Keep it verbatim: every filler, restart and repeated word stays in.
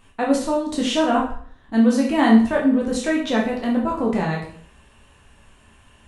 I was told to shut up, and was again threatened with a straitjacket and a buckle gag.